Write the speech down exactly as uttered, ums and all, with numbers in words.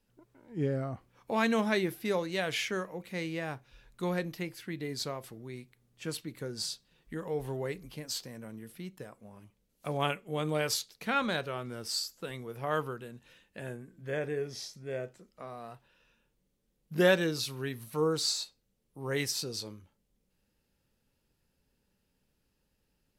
Yeah. Oh, I know how you feel. Yeah, sure. Okay, yeah. Go ahead and take three days off a week just because you're overweight and can't stand on your feet that long. I want one last comment on this thing with Harvard, and and that is that uh, that is reverse racism.